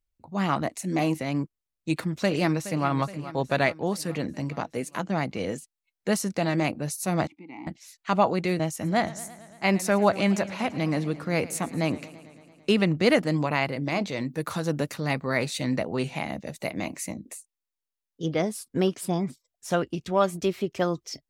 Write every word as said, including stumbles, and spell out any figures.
wow, that's amazing. You completely understand what I'm looking for, but I also didn't think about these other ideas. This is going to make this so much better. How about we do this and this? And so what ends up happening is we create something even better than what I had imagined because of the collaboration that we have, if that makes sense. It does make sense. So it was difficult